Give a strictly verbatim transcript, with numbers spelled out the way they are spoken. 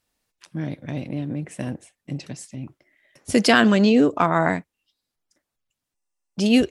Right, right. Yeah, makes sense. Interesting. So John, when you are, do you,